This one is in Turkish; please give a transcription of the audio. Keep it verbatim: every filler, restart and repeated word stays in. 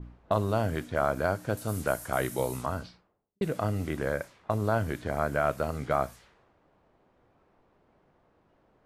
Allahü Teala katında kaybolmaz. Bir an bile Allahü Teala'dan gafil